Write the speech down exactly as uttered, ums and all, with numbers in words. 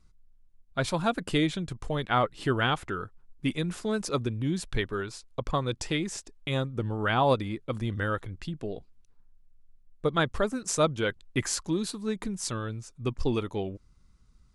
I shall have occasion to point out hereafter the influence of the newspapers upon the taste and the morality of the American people. But my present subject exclusively concerns the political